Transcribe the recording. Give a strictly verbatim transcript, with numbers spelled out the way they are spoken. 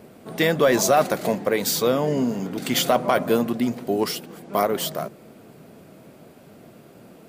Tendo a exata compreensão do que está pagando de imposto para o Estado.